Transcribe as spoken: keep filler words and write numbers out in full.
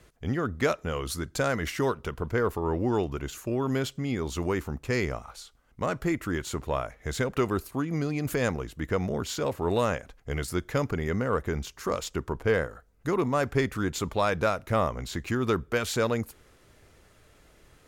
And your gut knows that time is short to prepare for a world that is four missed meals away from chaos. My Patriot Supply has helped over three million families become more self-reliant and is the company Americans trust to prepare. Go to my patriot supply dot com and secure their best-selling... Th-